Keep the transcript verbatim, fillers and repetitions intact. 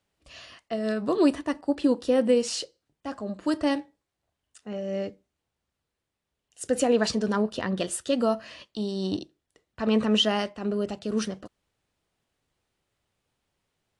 Bo mój tata kupił kiedyś taką płytę specjalnie właśnie do nauki angielskiego i pamiętam, że tam były takie różne